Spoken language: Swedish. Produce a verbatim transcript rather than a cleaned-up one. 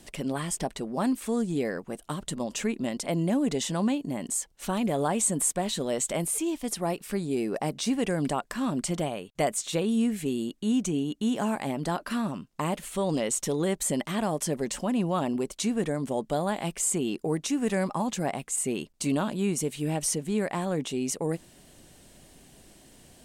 can last up to one full year with optimal treatment and no additional maintenance. Find a licensed specialist and see if it's right for you at Juvederm dot com today. That's J U V E D E R M dot com. Add fullness to lips in adults over twenty-one with Juvederm Volbella X C or Juvederm Ultra X C. Do not use if you have severe allergies or